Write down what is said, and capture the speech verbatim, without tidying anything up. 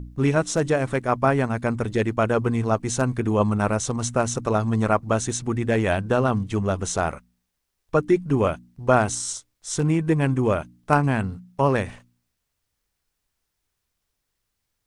Lihat saja efek apa yang akan terjadi pada benih lapisan kedua menara semesta setelah menyerap basis budidaya dalam jumlah besar. Petik dua. Bas. Seni dengan dua tangan, oleh